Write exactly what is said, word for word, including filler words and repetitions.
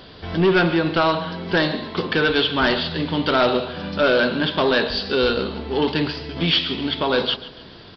A nível ambiental, tem cada vez mais encontrado uh, nas paletes, uh, ou tem visto nas paletes,